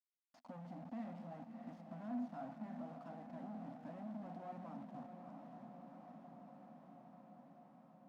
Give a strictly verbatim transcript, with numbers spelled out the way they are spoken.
Skont il-Verify, l-isparar sar f'erba' lokalitajiet differenti madwar Malta.